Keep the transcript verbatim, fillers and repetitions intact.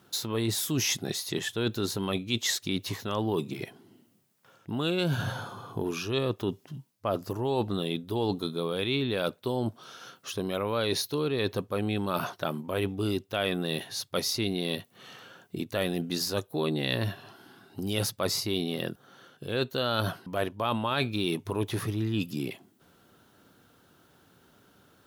своей сущности, что это за магические технологии. Мы уже тут подробно и долго говорили о том, что мировая история – это помимо там, борьбы, тайны спасения и тайны беззакония, не спасения, это борьба магии против религии.